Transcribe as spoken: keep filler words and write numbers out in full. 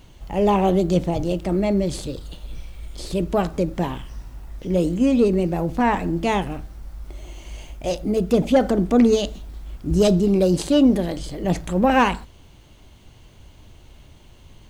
Alors avec il fallait quand même se se porter pas l'aigle me va fa encara. E mette fioc al polier, dia din les cendres, les trobarà.